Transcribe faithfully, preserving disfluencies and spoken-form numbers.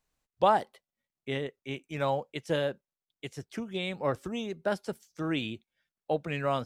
but it, it you know, it's a it's a two game or three best of three opening round